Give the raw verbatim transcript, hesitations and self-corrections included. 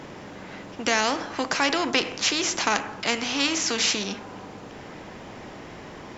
Dell, Hokkaido Baked Cheese Tart and Hei Sushi